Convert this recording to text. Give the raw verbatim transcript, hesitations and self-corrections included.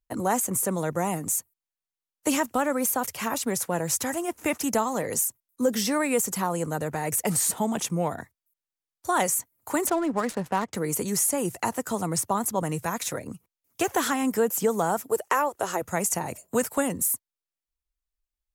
and less than similar brands. They have buttery soft cashmere sweaters starting at fifty dollars, luxurious Italian leather bags, and so much more. Plus, Quince only works with factories that use safe, ethical, and responsible manufacturing. Get the high-end goods you'll love without the high price tag with Quince.